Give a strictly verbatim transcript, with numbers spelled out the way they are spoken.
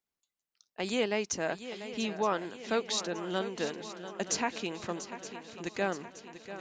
A year later, he won Folkestone, London, attacking from the gun.